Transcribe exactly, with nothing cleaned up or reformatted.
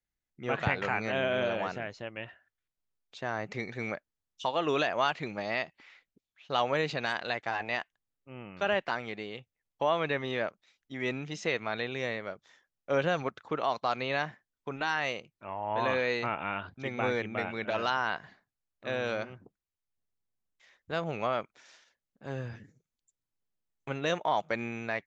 มีโอกาสมาแข่งขันลุ้นเงินเออเงินรางวัลใช่ใช่ไหมใช่ถึงถึงแม้เขาก็รู้แหละว่าถึงแม้เราไม่ได้ชนะรายการเนี้ยอืมก็ได้ตังค์อยู่ดีเพราะว่ามันจะมีแบบอีเวนต์พิเศษมาเรื่อยๆแบบเออถ้าสมมติคุณออกตอนนี้นะคุณได้อ๋อไปเลยอ่าอ่าหนึ่งหมื่กี่บาทกี่นหนึ่งหมื่นบาทเออดอลลาร์อืเออมแล้วผมก็แบบเออ มันเริ่มออกเป็นราย